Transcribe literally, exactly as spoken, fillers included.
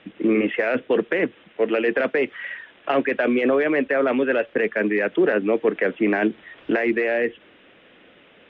iniciadas por P, por la letra P. Aunque también obviamente hablamos de las precandidaturas, ¿no? Porque al final la idea es